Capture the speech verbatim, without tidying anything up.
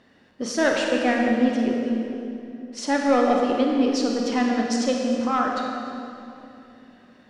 The search began immediately, several of the inmates of the tenements taking part.